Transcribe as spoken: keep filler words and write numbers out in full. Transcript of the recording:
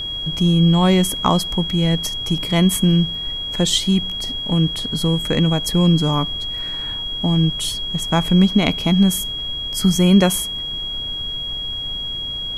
die Neues ausprobiert, die Grenzen verschiebt und so für Innovationen sorgt. Und es war für mich eine Erkenntnis zu sehen, dass